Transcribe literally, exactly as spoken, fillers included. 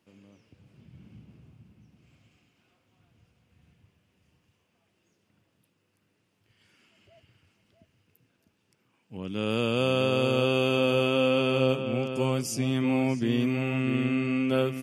ولا أقسم بالنفس